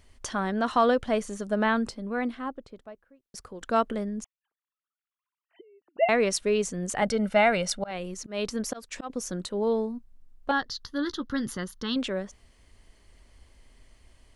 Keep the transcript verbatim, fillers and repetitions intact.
time, the hollow places of the mountain were inhabited by creatures called goblins. Various reasons and in various ways made themselves troublesome to all, but to the little princess dangerous.